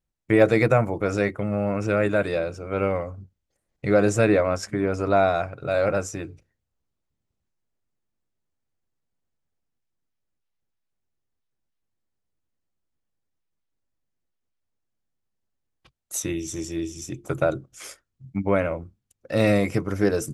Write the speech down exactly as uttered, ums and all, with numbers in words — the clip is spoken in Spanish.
Fíjate que tampoco sé cómo se bailaría eso, pero igual estaría más curioso la, la de Brasil. Sí, sí, sí, sí, sí, total. Bueno, eh, ¿qué prefieres?